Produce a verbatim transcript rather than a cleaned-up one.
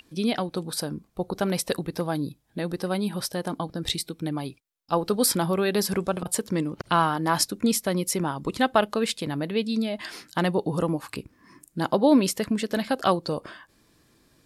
Jedině autobusem, pokud tam nejste ubytovaní. Neubytovaní hosté tam autem přístup nemají. Autobus nahoru jede zhruba dvacet minut a nástupní stanici má buď na parkovišti na Medvědíně, anebo u Hromovky. Na obou místech můžete nechat auto.